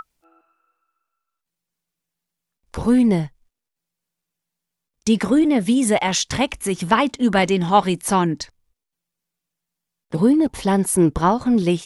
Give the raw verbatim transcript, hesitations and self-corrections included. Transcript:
Grüne. Die grüne Wiese erstreckt sich weit über den Horizont. Grüne Pflanzen brauchen Licht.